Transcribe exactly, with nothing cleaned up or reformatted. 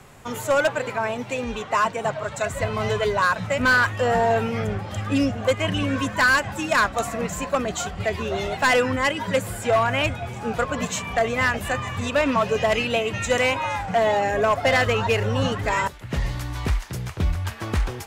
Non solo praticamente invitati ad approcciarsi al mondo dell'arte, ma ehm, in, vederli invitati a costruirsi come cittadini, fare una riflessione proprio di cittadinanza attiva in modo da rileggere eh, l'opera del Guernica.